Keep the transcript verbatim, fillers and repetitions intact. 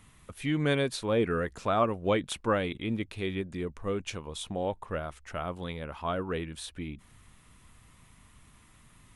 A few minutes later, a cloud of white spray indicated the approach of a small craft traveling at a high rate of speed.